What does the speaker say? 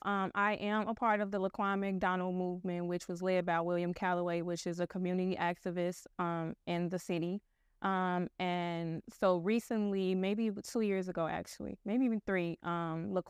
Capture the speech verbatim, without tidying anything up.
Um, I am a part of the Laquan McDonald movement, which was led by William Calloway, which is a community activist um, in the city. Um, and so recently, maybe two years ago, actually, maybe even three, um, Laquan